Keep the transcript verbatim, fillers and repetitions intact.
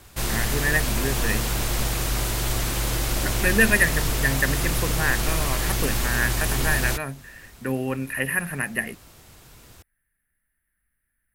คือแรกๆผมเลือกเลยเรื่องก็ยังจะยังจะไม่เข้มข้นมากก็ถ้าเปิดมาถ้าทำได้แล้วก็โดนไททันขนาดใหญ่